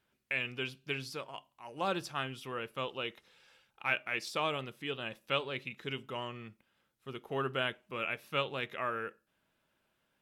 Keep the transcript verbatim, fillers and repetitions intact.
And there's there's a, a lot of times where I felt like I, I saw it on the field and I felt like he could have gone for the quarterback, but I felt like our